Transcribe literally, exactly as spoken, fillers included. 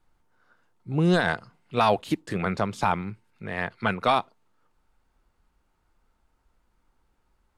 เมื่อเราคิดถึงมันซ้ำๆนะฮะมันก็